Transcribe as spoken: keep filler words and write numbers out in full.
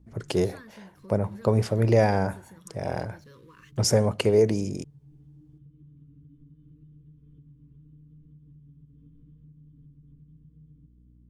porque, bueno, con mi familia ya no sabemos qué ver y